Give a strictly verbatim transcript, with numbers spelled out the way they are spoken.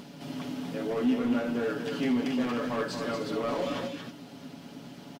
They will even let their human counterparts come as well.